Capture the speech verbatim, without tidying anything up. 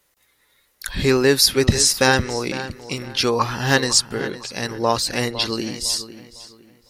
He lives with his family in Johannesburg and Los Angeles.